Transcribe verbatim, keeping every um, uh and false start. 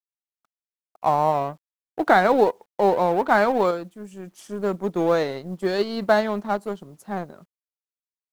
哦，我感觉我哦哦，我感觉我就是吃的不多诶，你觉得一般用它做什么菜呢？